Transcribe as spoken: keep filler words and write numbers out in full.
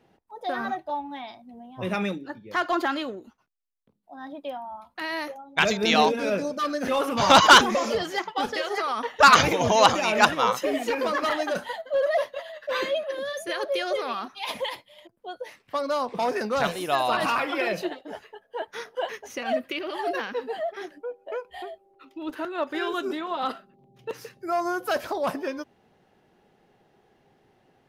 我捡到他的弓哎，你们要？对，他没有无敌，他弓强力五。我拿去丢啊！哎，拿去丢，丢到那个丢什么？抱歉是抱歉是什么？大火啊！你干嘛？放到那个，不是，我意思是要丢什么？不是，放到保险柜。强力喽！傻眼，想丢哪？母汤啊，不要乱丢啊！然后这战斗完全就。